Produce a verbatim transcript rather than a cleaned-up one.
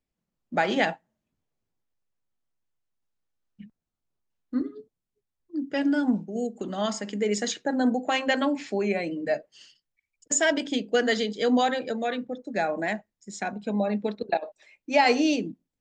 Bahia? Hum, Pernambuco, nossa, que delícia. Acho que Pernambuco ainda não fui ainda. Você sabe que quando a gente, eu moro, eu moro em Portugal, né? Você sabe que eu moro em Portugal. E aí